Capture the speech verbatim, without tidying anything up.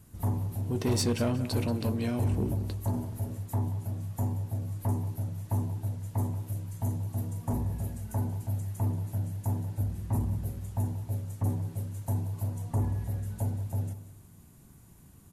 hoe deze ruimte rondom jou voelt.